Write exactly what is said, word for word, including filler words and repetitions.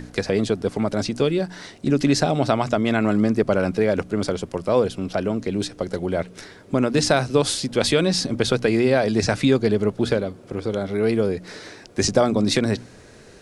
que se habían hecho de forma transitoria, y lo utilizábamos además también anualmente para la entrega de los premios a los exportadores, un salón que luce espectacular. Bueno, de esas dos situaciones empezó esta idea, el desafío que le propuse a la profesora Ribeiro de, de si estaba en condiciones de